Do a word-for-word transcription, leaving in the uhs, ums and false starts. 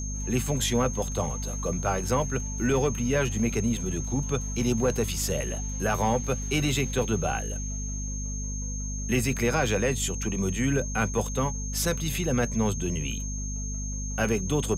les fonctions importantes, comme par exemple le repliage du mécanisme de coupe et les boîtes à ficelles, la rampe et l'éjecteur de balles. Les éclairages à L E D sur tous les modules importants simplifient la maintenance de nuit. Avec d'autres